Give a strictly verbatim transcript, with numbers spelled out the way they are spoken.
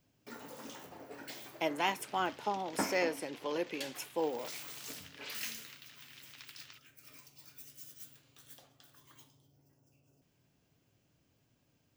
And that's why Paul says in Philippians four,